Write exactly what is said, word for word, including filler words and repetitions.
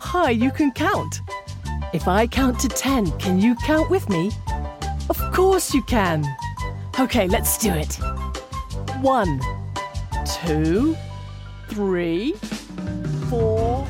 high you can count. If I count to ten, can you count with me? Of course you can. Okay, let's do it. One, two, three, four,